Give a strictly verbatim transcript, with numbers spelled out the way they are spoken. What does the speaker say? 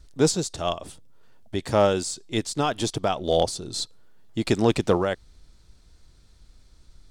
this is tough because it's not just about losses. You can look at the record.